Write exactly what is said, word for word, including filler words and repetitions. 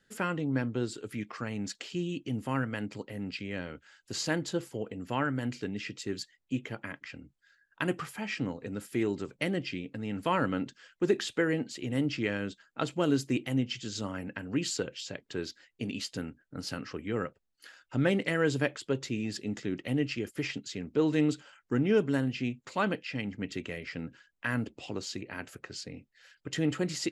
founding members of Ukraine's key environmental N G O, the Center for Environmental Initiatives EcoAction, and a professional in the field of energy and the environment with experience in N G Os as well as the energy design and research sectors in Eastern and Central Europe. Her main areas of expertise include energy efficiency in buildings, renewable energy, climate change mitigation, and policy advocacy. Between twenty